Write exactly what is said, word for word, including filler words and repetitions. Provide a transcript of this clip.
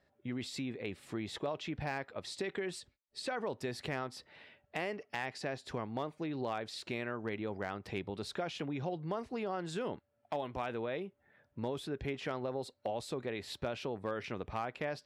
You receive a free Squelchy pack of stickers, several discounts, and access to our monthly live Scanner Radio Roundtable discussion we hold monthly on Zoom. Oh, and by the way, most of the Patreon levels also get a special version of the podcast